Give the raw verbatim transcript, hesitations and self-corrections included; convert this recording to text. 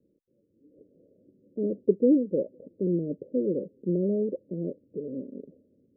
Add the Bear book in my playlist Mellowed Out Dreams.